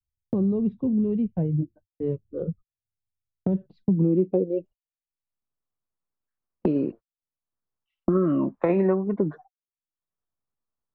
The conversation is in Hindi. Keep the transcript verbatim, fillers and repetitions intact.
तो लोग इसको ग्लोरीफाई भी करते हैं अपना, बट इसको ग्लोरीफाई नहीं कि हम्म कई लोगों की तो